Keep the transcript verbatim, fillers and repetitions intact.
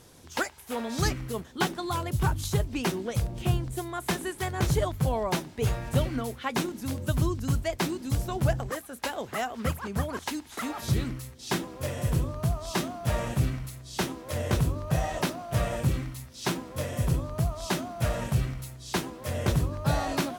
Tricks on them, lick them like a lollipop should be licked. Came to my senses and I chill for a bit. Don't know how you do the voodoo that you do so well. It's a spell, hell makes me wanna shoot, shoot, shoot. Shoot at him, shoot at him, shoot at him, at him, at him, shoot at him, shoot at him, shoot at him. I'm